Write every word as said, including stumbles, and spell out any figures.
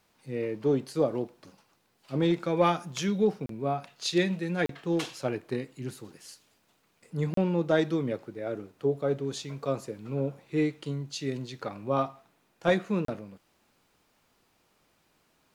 えー、ドイツはろっぷん、アメリカはじゅうごふんは遅延でないとされているそうです。日本の大動脈である東海道新幹線の平均遅延時間は台風などの